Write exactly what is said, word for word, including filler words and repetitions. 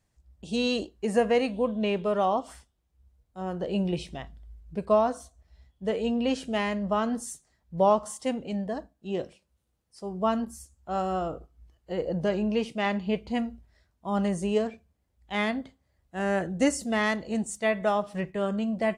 he is a very good neighbor of uh, the Englishman, because the Englishman once boxed him in the ear. So once uh, the Englishman hit him on his ear, and uh, this man, instead of returning that